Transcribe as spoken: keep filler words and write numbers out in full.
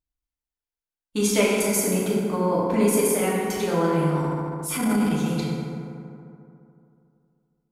이스라엘 자손이 듣고 블레셋 사람을 두려워하여 사무엘에게 이르되